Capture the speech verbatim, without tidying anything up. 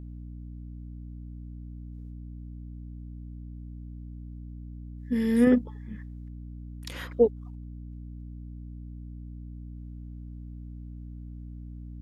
嗯，我